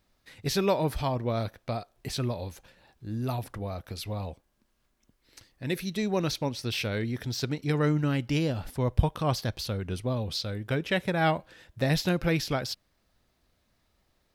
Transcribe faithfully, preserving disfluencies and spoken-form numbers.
It's a lot of hard work, but it's a lot of loved work as well. And if you do want to sponsor the show, you can submit your own idea for a podcast episode as well. So go check it out. There's no place like